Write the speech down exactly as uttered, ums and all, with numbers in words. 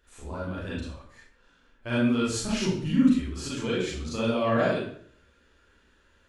Fly my hen talk. And the special beauty of the situation is that our added